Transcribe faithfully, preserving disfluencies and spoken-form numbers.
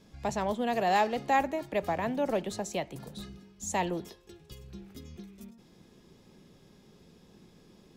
Pasamos una agradable tarde preparando rollos asiáticos. ¡Salud!